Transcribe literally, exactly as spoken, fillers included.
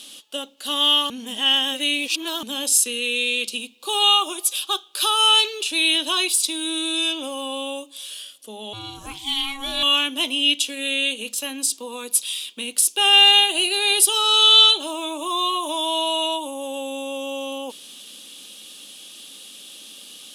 The calm lavish of the city courts, a country life's too low. For here are many tricks and sports, mixed beggars all around.